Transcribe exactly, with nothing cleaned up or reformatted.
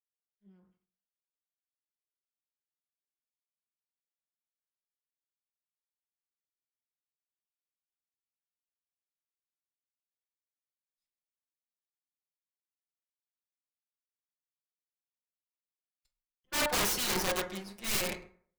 No. No, pues sí, o sea, yo pienso que